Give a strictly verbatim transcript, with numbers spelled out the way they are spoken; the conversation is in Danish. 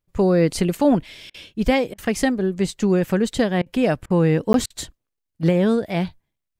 på øh, telefon. I dag for eksempel, hvis du øh, får lyst til at reagere på øh, ost lavet af